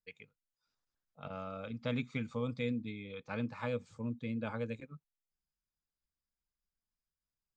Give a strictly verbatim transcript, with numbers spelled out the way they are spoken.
زي كده. آه انت ليك في الفرونت اند، اتعلمت حاجه في الفرونت اند او حاجه زي كده؟